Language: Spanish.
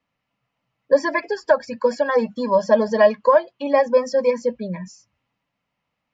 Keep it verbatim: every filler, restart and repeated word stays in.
Los efectos tóxicos son aditivos a los del alcohol y las benzodiazepinas.